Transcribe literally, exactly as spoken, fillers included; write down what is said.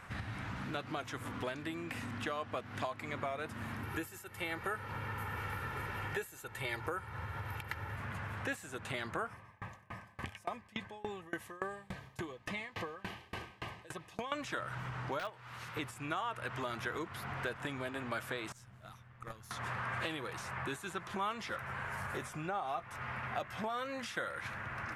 not much of a blending job, but talking about it. This is a tamper. This is a tamper. This is a tamper. Some people refer to a tamper as a plunger. Well, it's not a plunger. Oops, that thing went in my face. Oh, gross. Anyways, this is a plunger. It's not a plunger.